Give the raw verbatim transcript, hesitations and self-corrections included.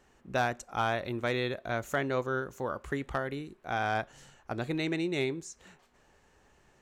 that I invited a friend over for a pre-party. Uh, I'm not going to name any names.